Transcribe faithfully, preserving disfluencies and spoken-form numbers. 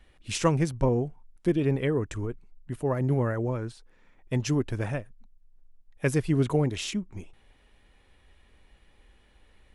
He strung his bow, fitted an arrow to it before I knew where I was, and drew it to the head, as if he was going to shoot me.